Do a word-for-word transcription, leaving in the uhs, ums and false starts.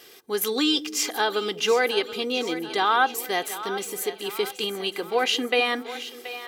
was leaked of a majority opinion in Dobbs, that's the Mississippi fifteen-week abortion ban,